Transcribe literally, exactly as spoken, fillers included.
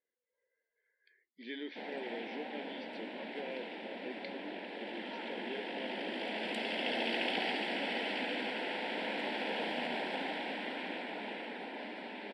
Il est le frère de la journaliste Margaret Mackay et de l'historienne